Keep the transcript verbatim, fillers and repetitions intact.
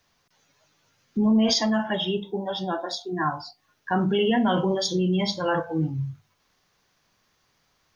Només s'han afegit unes notes finals, que amplien algunes línies de l'argument.